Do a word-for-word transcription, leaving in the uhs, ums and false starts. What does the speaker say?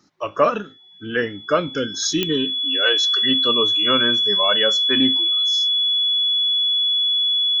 A Carr le encanta el cine y ha escrito los guiones de varias películas.